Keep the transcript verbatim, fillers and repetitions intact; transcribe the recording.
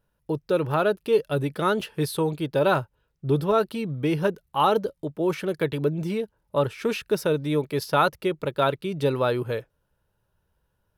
उत्तर भारत के अधिकांश हिस्सों की तरह, दुधवा की बेहद आर्द्र उपोष्णकटिबंधीय और शुष्क सर्दियों के साथ के प्रकार की जलवायु है।